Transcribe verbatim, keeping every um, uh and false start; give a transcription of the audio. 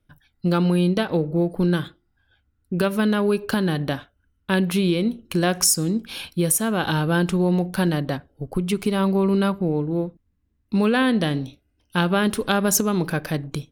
nga mwenda ogwokuna, Gavana w'e Canada Adrienne Clarkson yasaba abantu b'omu Canada okujjukiranga olunaku olwo. Mu London, abantu abasoba mu kakadde